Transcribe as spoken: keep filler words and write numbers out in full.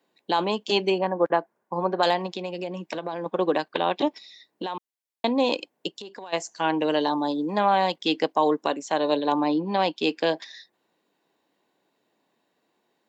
ළමයෙක් ඒ දේ ගැන ගොඩක් කොහොමද බලන්නේ කියන එක ගැන හිතලා බලනකොට ගොඩක් වෙලාවට ළමයන්නේ එක එක වයස් කාණ්ඩවල ළමයි ඉන්නවා, එක එක පෞල් පරිසරවල ළමයි ඉන්නවා, එක එක